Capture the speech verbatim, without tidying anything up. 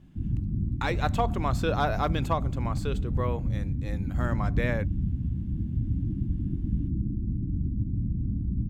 I, I talked to my sister. I've been talking to my sister, bro, and, and her and my dad.